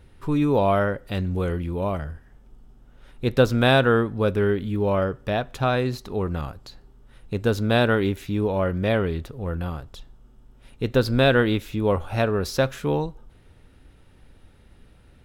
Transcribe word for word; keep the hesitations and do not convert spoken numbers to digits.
who you are and where you are. It doesn't matter whether you are baptized or not. It doesn't matter if you are married or not. It doesn't matter if you are heterosexual